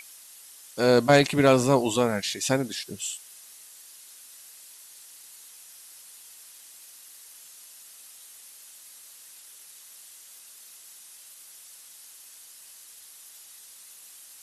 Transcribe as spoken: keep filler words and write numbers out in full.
Ee, belki biraz daha uzar her şey. Sen ne düşünüyorsun?